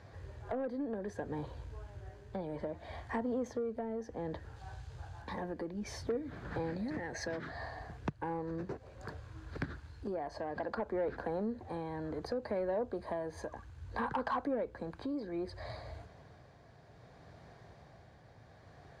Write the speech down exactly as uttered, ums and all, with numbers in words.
Oh, I didn't notice that my... Anyway, sorry. Happy Easter, you guys, and have a good Easter. And yeah, so, um, yeah, so I got a copyright claim, and it's okay, though, because... Not a copyright claim. Jeez, Reese.